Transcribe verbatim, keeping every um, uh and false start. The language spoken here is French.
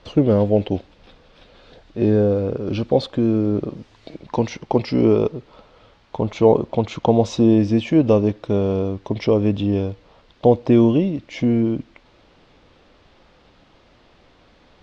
être humain avant tout. Et euh, je pense que quand tu, quand tu, euh, quand tu, quand tu commences ces études avec, euh, comme tu avais dit, euh, ton théorie, tu,